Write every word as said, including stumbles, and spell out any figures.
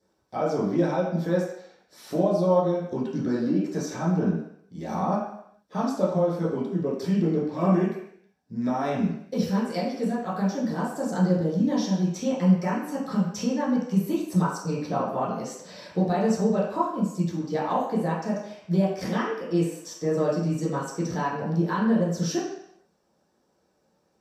Also, wir halten fest, Vorsorge und überlegtes Handeln, ja. Hamsterkäufe und übertriebene Panik, nein. Ich fand es ehrlich gesagt auch ganz schön krass, dass an der Berliner Charité ein ganzer Container mit Gesichtsmasken geklaut worden ist. Wobei das Robert-Koch-Institut ja auch gesagt hat, wer krank ist, der sollte diese Maske tragen, um die anderen zu schützen.